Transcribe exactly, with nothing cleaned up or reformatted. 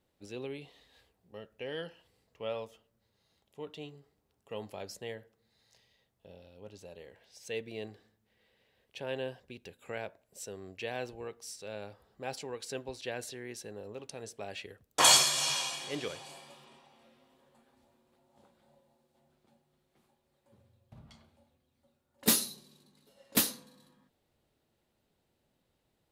Auxiliary, burnt there, twelve, fourteen, chrome five snare. Uh, what is that air? Sabian, China, beat the crap. Some Jazzworks, uh, Masterworks Simples Jazz Series, and a little tiny splash here. Enjoy.